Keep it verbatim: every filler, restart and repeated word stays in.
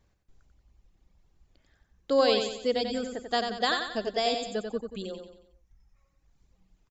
То есть ты родился тогда, когда я тебя купил.